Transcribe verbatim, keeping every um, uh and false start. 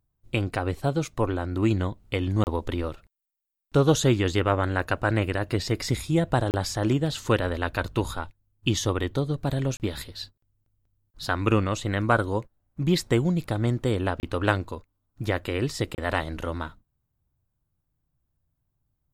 encabezados por Landuino, el nuevo prior. Todos ellos llevaban la capa negra que se exigía para las salidas fuera de la Cartuja y sobre todo para los viajes. San Bruno, sin embargo, viste únicamente el hábito blanco, ya que él se quedará en Roma.